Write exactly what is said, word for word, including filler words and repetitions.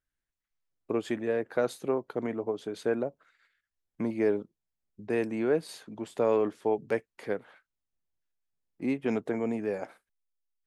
Rosilia de Castro, Camilo José Cela, Miguel Delibes, Gustavo Adolfo Becker. Y yo no tengo ni idea.